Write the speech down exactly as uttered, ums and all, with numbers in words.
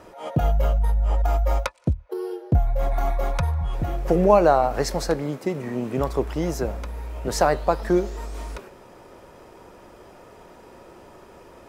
Pour moi, la responsabilité d'une entreprise ne s'arrête pas que